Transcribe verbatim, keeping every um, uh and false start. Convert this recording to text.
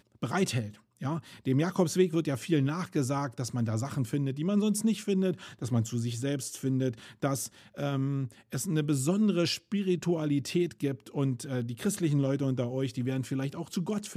bereithält. Ja, dem Jakobsweg wird ja viel nachgesagt, dass man da Sachen findet, die man sonst nicht findet, dass man zu sich selbst findet, dass ähm, es eine besondere Spiritualität gibt und äh, die christlichen Leute unter euch, die werden vielleicht auch zu Gott